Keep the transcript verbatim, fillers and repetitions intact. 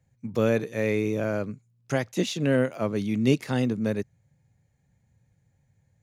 but a, um, practitioner of a unique kind of medi